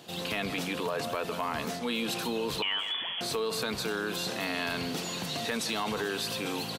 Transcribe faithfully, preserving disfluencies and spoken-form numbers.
can be utilized by the vines. We use tools like soil sensors and tensiometers to